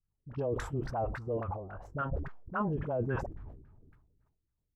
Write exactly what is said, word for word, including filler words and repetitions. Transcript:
جاسوس افزارها هستن. همونجور که ازش